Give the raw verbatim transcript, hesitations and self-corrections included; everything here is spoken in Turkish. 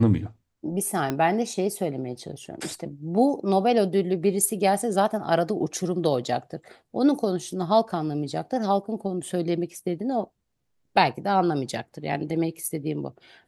Anlamıyor. Bir saniye, ben de şey söylemeye çalışıyorum. İşte bu Nobel ödüllü birisi gelse zaten arada uçurum doğacaktır. Onun konuştuğunu halk anlamayacaktır. Halkın konu söylemek istediğini o belki de anlamayacaktır. Yani demek istediğim bu.